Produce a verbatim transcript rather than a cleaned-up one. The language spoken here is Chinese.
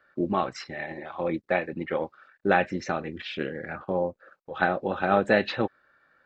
五毛钱，然后一袋的那种垃圾小零食，然后我还我还要再趁